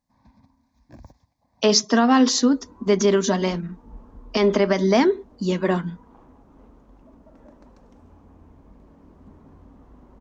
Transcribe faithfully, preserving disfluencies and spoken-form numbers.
Es troba al sud de Jerusalem, entre Betlem i Hebron.